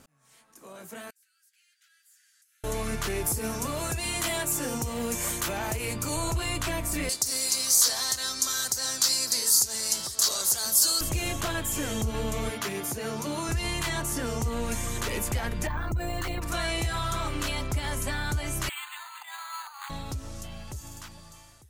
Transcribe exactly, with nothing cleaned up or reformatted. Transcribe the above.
Твой французский ты целуй меня, целуй. Твои губы как цветы с ароматами весны. Твой французский поцелуй, ты целуй меня, целуй. Ведь когда были вдвоем, мне казалось